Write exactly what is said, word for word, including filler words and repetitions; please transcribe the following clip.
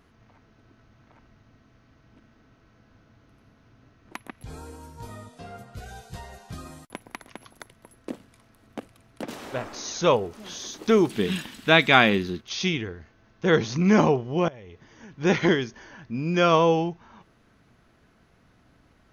That's so stupid. That guy is a cheater. There's no way. There's no